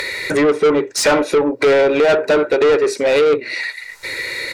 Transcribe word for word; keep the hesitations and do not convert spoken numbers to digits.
فيوفونيك سامسونج اللي هي التالتة ديت اسمها ايه